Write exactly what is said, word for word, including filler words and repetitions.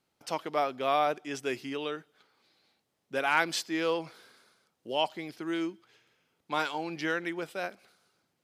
talk about God is the healer, that I'm still walking through my own journey with that.